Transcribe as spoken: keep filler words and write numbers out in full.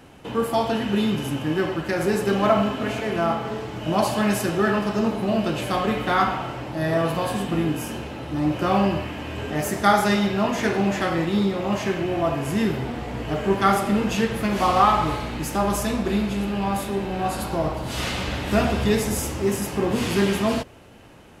por falta de brindes, entendeu? Porque às vezes demora muito para chegar. O nosso fornecedor não está dando conta de fabricar é, os nossos brindes, né? Então, é, se caso aí não chegou um chaveirinho, não chegou um adesivo, é por causa que no dia que foi embalado estava sem brindes no nosso, no nosso estoque. Tanto que esses, esses produtos eles não